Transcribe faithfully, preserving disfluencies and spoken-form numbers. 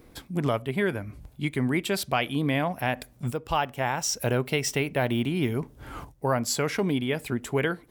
We'd love to hear them. You can reach us by email at thepodcasts at okstate dot e d u or on social media through Twitter,